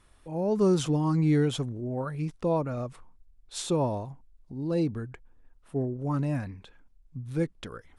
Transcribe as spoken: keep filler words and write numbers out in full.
All those long years of war he thought of, saw, labored for one end, victory.